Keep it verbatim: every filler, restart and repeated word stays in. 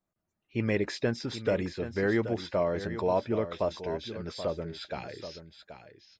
He made extensive studies of variable stars and globular clusters in the southern skies.